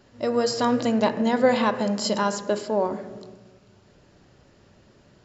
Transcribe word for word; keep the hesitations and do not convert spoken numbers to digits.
It was something that never happened to us before.